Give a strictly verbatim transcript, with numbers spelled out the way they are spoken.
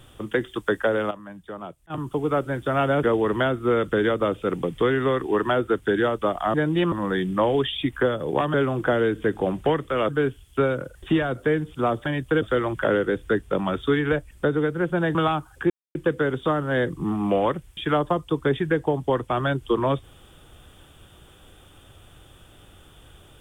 contextul pe care l-am menționat. Am făcut atenționarea că urmează perioada sărbătorilor, urmează perioada a gândimului nou și că oamenii în care se comportă trebuie să fie atenți la felul în care respectă măsurile, pentru că trebuie să ne gândim la câte persoane mor și la faptul că și de comportamentul nostru